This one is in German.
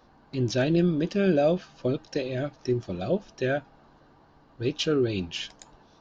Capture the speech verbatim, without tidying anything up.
In seinem Mittellauf folgt er dem Verlauf der Rachel Range.